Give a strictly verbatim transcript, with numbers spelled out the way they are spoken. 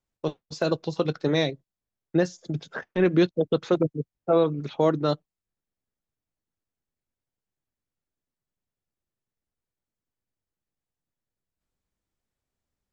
وسائل التواصل الاجتماعي. ناس بتتخرب بيوتها وتتفضح بسبب الحوار ده.